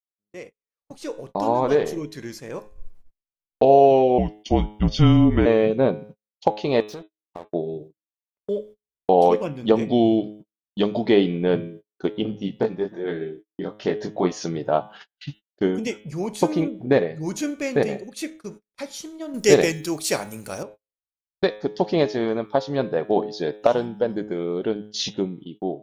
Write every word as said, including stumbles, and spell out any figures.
네. 혹시 어떤 아, 음악 네. 주로 들으세요? 어, 저 요즘에는 터킹 헤드 하고 어? 어 들어봤는데? 영국 영국에 있는 그 인디 밴드들 이렇게 듣고 있습니다. 그 근데 터킹 요즘 네네 요즘 밴드인가 네네 혹시 그 팔십 년대 네네 밴드 혹시 아닌가요? 네, 그 토킹 헤즈는 팔십 년대고 이제 다른 아, 밴드들은 지금이고